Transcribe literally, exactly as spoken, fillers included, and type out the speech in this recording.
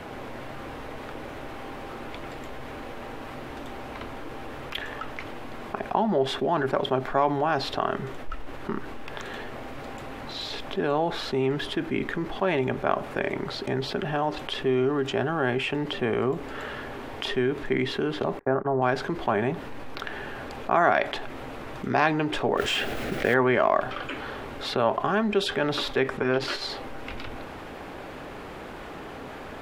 I almost wonder if that was my problem last time. Hmm. Still seems to be complaining about things. Instant health two, regeneration two, two pieces. Okay, I don't know why it's complaining. Alright, Magnum Torch. There we are. So I'm just going to stick this